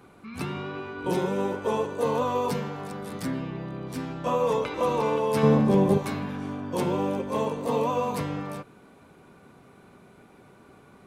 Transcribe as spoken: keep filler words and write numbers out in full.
Oh, oh, oh. Oh, oh, oh. Oh, oh, oh.